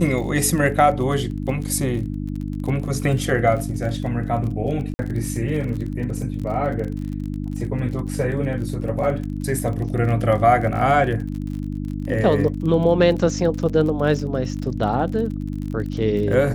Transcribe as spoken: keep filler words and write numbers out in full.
assim, esse mercado hoje, como que você, como que você tem enxergado? Assim? Você acha que é um mercado bom, que está crescendo, que tem bastante vaga? Você comentou que saiu, né, do seu trabalho. Você está procurando outra vaga na área? Então, é... no, no momento, assim, eu tô dando mais uma estudada, porque é.